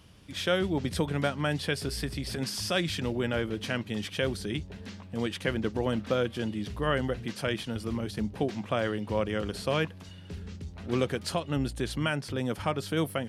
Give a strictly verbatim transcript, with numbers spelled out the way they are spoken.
Show we'll be talking about Manchester City's sensational win over champions Chelsea, in which Kevin De Bruyne burgeoned his growing reputation as the most important player in Guardiola's side. We'll look at Tottenham's dismantling of Huddersfield thanks